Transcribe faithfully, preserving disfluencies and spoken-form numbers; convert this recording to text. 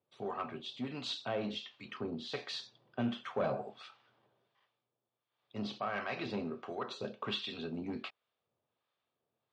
four hundred students aged between six and twelve. Inspire magazine reports that Christians in the U K